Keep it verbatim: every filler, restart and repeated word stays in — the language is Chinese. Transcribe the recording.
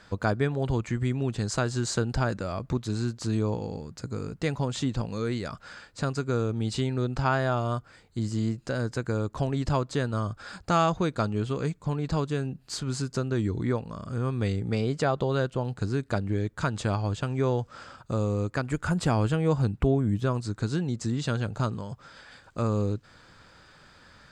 改变 MotoGP 目前赛事生态的啊，不只是只有这个电控系统而已啊，像这个米其林轮胎啊，以及呃这个空力套件啊，大家会感觉说，哎，空力套件是不是真的有用啊？因为每每一家都在装，可是感觉看起来好像又呃感觉看起来好像又很多余这样子。可是你仔细想想看哦，呃。